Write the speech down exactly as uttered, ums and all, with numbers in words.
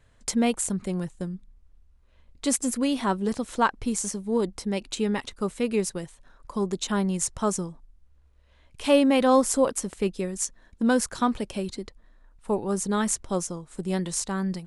to make something with them. Just as we have little flat pieces of wood to make geometrical figures with, called the Chinese puzzle. Kay made all sorts of figures, the most complicated, for it was an ice puzzle for the understanding.